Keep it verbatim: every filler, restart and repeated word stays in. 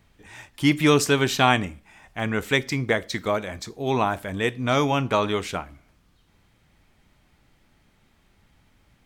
Keep your sliver shining and reflecting back to God and to all life, and let no one dull your shine.